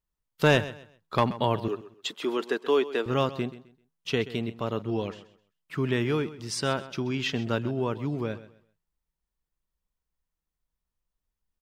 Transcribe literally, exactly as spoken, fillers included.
The, kam ardhur që t'ju vërtetoj të vratin që e keni paraduar. T'ju lejoj disa që u ishin ndaluar juve.